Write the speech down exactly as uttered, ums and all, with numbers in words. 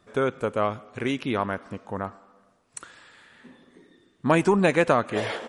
töötada riigiametnikuna. ma ei tunne kedagi,